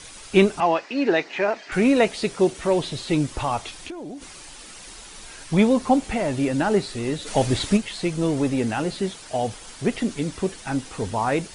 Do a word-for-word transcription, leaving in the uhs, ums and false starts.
In our e-lecture, Pre-Lexical Processing Part two, we will compare the analysis of the speech signal with the analysis of written input and provide